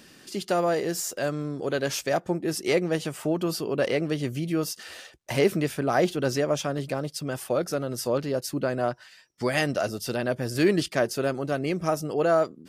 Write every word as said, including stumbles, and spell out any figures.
Wichtig dabei ist, ähm, oder der Schwerpunkt ist, irgendwelche Fotos oder irgendwelche Videos helfen dir vielleicht oder sehr wahrscheinlich gar nicht zum Erfolg, sondern es sollte ja zu deiner Brand, also zu deiner Persönlichkeit, zu deinem Unternehmen passen oder